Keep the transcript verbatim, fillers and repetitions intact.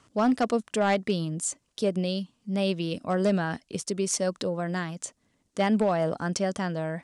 One cup of dried beans, kidney, navy, or lima is to be soaked overnight, then boil until tender.